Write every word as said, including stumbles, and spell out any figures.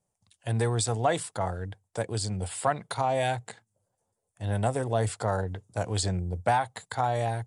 And there was a lifeguard that was in the front kayak and another lifeguard that was in the back kayak.